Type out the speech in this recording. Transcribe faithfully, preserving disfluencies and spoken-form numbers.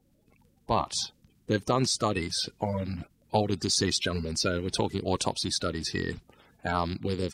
But they've done studies on older deceased gentlemen, so we're talking autopsy studies here, um, where they've